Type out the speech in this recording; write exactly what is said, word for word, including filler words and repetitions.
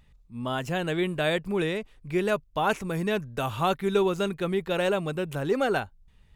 माझ्या नवीन डाएटमुळे गेल्या पाच महिन्यांत दहा किलो वजन कमी करायला मदत झाली मला.